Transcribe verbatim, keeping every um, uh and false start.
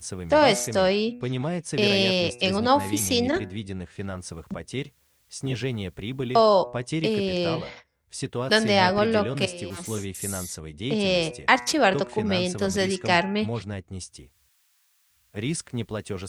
То estoy eh, en una oficina o eh, donde hago lo que es eh, archivar documentos, dedicarme.